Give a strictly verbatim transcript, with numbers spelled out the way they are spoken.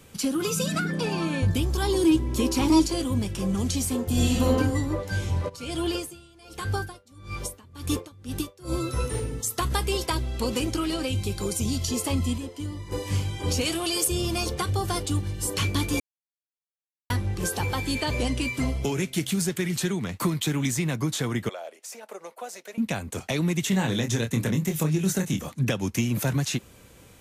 Cerulesina e dentro alle orecchie c'era il cerume che non ci sentivo. Cerulesina, il tappo va giù, stappati toppiti tu. Stappati il tappo dentro le orecchie così ci senti di più. Cerulesina, il tappo va giù, stappati tappi, stappati tappi anche tu. Orecchie chiuse per il cerume, con Cerulesina gocce auricolari. Si aprono quasi per incanto. È un medicinale, leggere attentamente il foglio illustrativo. Da Buti in farmacia.